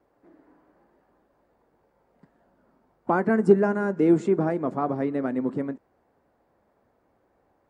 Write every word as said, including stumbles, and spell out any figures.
પાટણ જિલ્લાના દેવશીભાઈ મફાભાઈને માનનીય મુખ્યમંત્રી